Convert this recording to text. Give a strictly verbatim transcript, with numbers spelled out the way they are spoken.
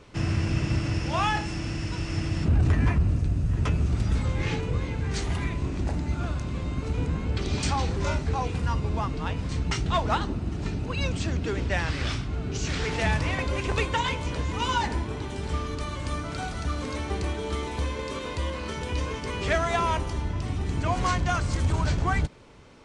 Hold up! What are you two doing down here? You shouldn't be down here. It could be dangerous, right? Carry on. Don't mind us. You're doing a great